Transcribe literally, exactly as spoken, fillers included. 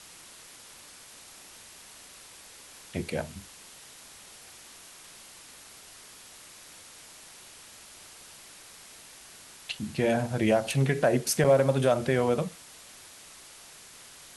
ठीक है। ठीक है, रिएक्शन के टाइप्स के बारे में तो जानते ही होगे तो।